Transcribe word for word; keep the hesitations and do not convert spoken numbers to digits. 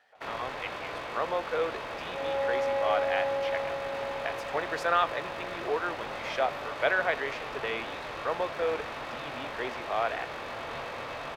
Um, and use promo code D B Crazy Pod at checkout. That's twenty percent off anything you order when you shop for better hydration today using promo code D B Crazy Pod at